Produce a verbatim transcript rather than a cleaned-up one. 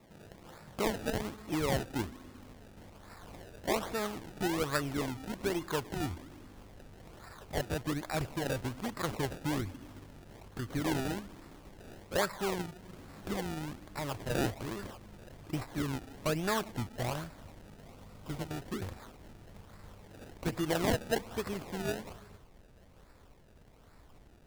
τόφεν ιερτή. Όσον και η Ευαγγελική περικοπή από την αρχιερατική προσευχή του Κυρίου έχουν την αναφορά στην ονότητα της Εκκλησίας και την ενότητα της Εκκλησίας